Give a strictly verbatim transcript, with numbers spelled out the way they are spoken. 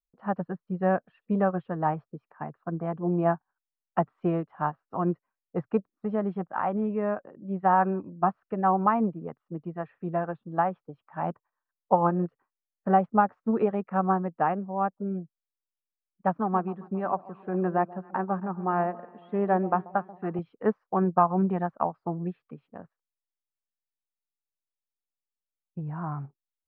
hat, das ist diese spielerische Leichtigkeit, von der du mir erzählt hast. Und es gibt sicherlich jetzt einige, die sagen: „Was genau meinen die jetzt mit dieser spielerischen Leichtigkeit?“ Und vielleicht magst du, Erika, mal mit deinen Worten das noch mal, wie du's mir auch so schön gesagt hast, einfach noch mal schildern, was das für dich ist und warum dir das auch so wichtig ist. Ja.